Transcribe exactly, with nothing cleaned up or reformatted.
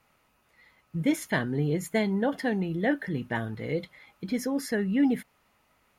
This family is then not only locally bounded, it is also uniformly